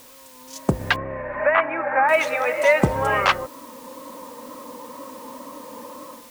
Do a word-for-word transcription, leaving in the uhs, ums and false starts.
Man, you crazy with this one.